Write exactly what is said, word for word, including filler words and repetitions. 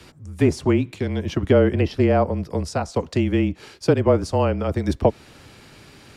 this week, and it should go initially out on, on SaaStock T V, certainly by the time I think this pop